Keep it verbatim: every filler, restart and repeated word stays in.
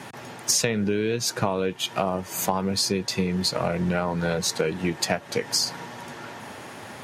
Saint Louis College of Pharmacy teams are known as the Eutectics.